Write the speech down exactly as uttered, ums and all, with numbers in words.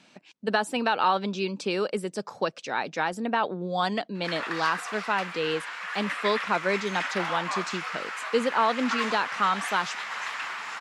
The best thing about Olive and June too is it's a quick dry. Dries in about one minute, lasts for five days, and full coverage in up to one to two coats. Visit olive and june dot com slash